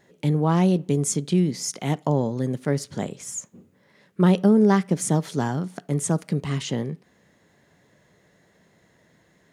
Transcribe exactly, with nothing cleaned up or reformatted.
and why I'd been seduced at all in the first place. My own lack of self-love and self-compassion